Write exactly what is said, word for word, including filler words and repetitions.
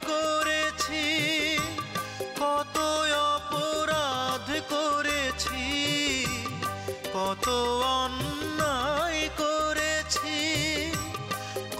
করেছি, কত অপরাধ করেছি, কত অন্যায় করেছি,